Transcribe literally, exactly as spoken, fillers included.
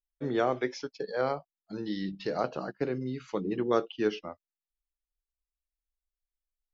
Im Jahr wechselte er an die Theaterakademie von Eduard Kirchner.